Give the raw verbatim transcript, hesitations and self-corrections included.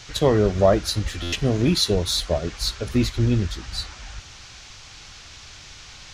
territorial rights and traditional resource rights of these communities.